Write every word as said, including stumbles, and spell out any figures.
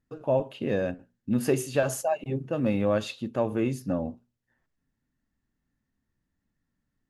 qual que é. Não sei se já saiu também, eu acho que talvez não.